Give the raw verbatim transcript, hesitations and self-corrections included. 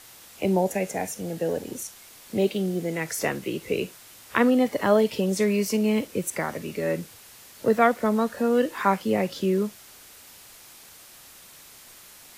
and multitasking abilities, making you the next M V P. I mean, if the L A Kings are using it, it's gotta be good. With our promo code HockeyIQ,